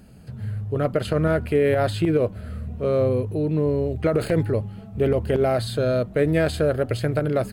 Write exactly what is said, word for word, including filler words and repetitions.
Una persona que ha sido uh, un, un claro ejemplo de lo que las uh, peñas uh, representan en la ciudad.